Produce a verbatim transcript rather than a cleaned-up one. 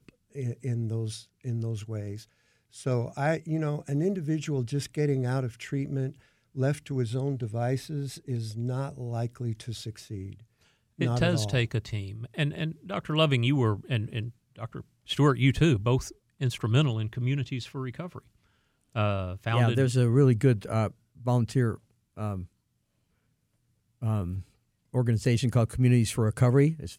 in, in those in those ways. So I, you know, an individual just getting out of treatment, left to his own devices, is not likely to succeed. It not does take a team. And and Doctor Loving, you were, and, and Doctor Stewart, you too, both instrumental in Communities for Recovery. Uh, founded. Yeah, there's a really good uh, volunteer um, um, organization called Communities for Recovery. It's